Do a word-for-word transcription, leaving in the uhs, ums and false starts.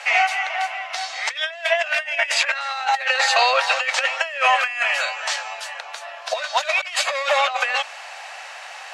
सोच दे गंदे हो में